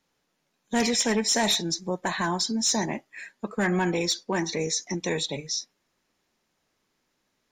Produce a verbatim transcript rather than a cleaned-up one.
Legislative sessions of both the House and the Senate occur on Mondays, Wednesdays, and Thursdays.